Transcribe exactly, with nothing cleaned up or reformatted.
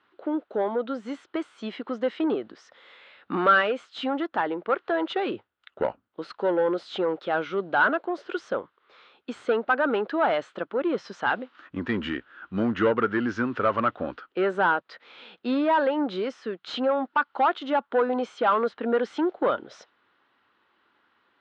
com cômodos específicos definidos. Mas tinha um detalhe importante aí. Qual? Os colonos tinham que ajudar na construção. E sem pagamento extra por isso, sabe? Entendi. Mão de obra deles entrava na conta. Exato. E, além disso, tinha um pacote de apoio inicial nos primeiros cinco anos.